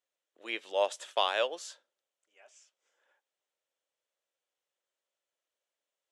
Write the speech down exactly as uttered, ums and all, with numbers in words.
We've lost files. Yes.